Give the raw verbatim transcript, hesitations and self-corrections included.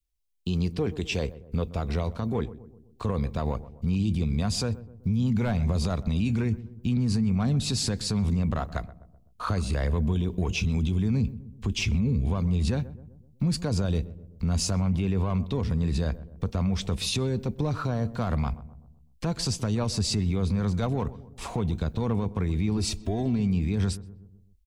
И не только чай, но также алкоголь. Кроме того, не едим мясо, не играем в азартные игры и не занимаемся сексом вне брака. Хозяева были очень удивлены. Почему вам нельзя? Мы сказали, на самом деле вам тоже нельзя, потому что все это плохая карма. Так состоялся серьезный разговор, в ходе которого проявилось полное невежество